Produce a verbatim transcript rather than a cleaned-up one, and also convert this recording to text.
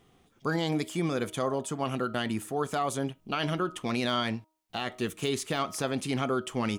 bringing the cumulative total to one hundred ninety-four thousand nine hundred twenty-nine. Active case count one thousand seven hundred twenty.